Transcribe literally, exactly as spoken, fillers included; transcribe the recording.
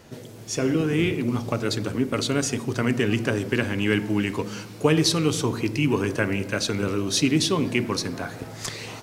Se habló de unas cuatrocientas mil personas justamente en listas de esperas a nivel público. ¿Cuáles son los objetivos de esta administración de reducir eso? ¿En qué porcentaje?